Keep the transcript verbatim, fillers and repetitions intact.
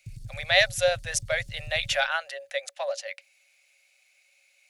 and we may observe this both in nature and in things politic.